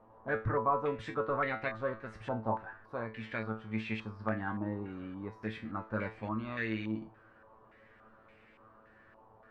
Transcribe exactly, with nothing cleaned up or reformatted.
prowadzą przygotowania także te sprzętowe. Co jakiś czas oczywiście się dzwaniamy i jesteśmy na telefonie i